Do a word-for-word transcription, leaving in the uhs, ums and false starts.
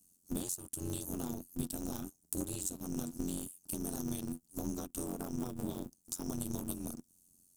बे सावथुननि उनाव बिथाङा पुरी जगन्नाथनि केमेरामेन गंगाथो रामबाबुआव खामानि मावदोंमोन।